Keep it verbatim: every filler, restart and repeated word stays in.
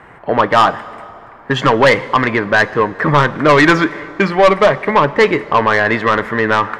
Oh my god. There's no way. I'm gonna give it back to him. Come on. No, he doesn't, he doesn't want it back. Come on, take it. Oh my god, he's running for me now.